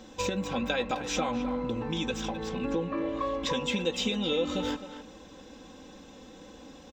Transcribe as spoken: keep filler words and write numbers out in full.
深藏在岛上浓密的草丛中，成群的天鹅和